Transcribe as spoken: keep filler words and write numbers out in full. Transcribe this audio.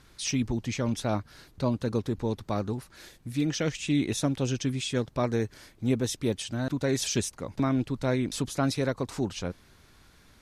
trzy i pół tysiąca ton tego typu odpadów. W większości są to rzeczywiście odpady niebezpieczne. Tutaj jest wszystko. Mamy tutaj substancje rakotwórcze.